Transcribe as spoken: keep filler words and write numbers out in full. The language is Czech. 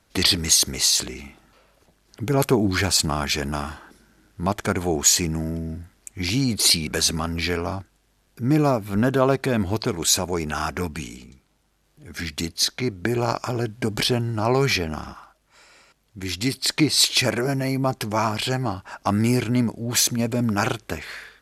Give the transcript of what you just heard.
čtyřmi smysly. Byla to úžasná žena, matka dvou synů, žijící bez manžela, mila v nedalekém hotelu Savoy nádobí. Vždycky byla ale dobře naložená. Vždycky s červenejma tvářema a mírným úsměvem na rtech.